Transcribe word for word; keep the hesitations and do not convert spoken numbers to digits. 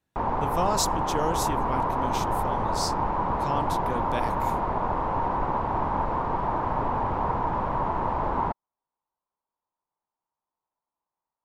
The vast majority of white commercial farmers can't go back.